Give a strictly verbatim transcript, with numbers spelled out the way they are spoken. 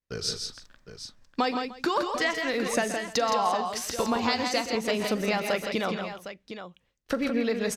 This. This. My, my gut, gut definitely says dogs, dogs, but my head is definitely saying something else, like, you know, like, you know, for people who live in a